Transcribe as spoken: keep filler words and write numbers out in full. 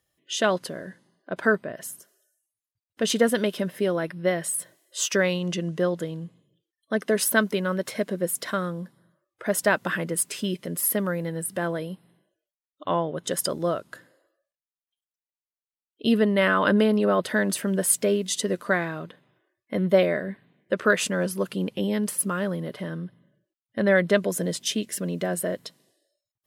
shelter, a purpose. But she doesn't make him feel like this, strange and building, like there's something on the tip of his tongue, pressed up behind his teeth and simmering in his belly, all with just a look. Even now, Emmanuel turns from the stage to the crowd, and there, the parishioner is looking and smiling at him, and there are dimples in his cheeks when he does it.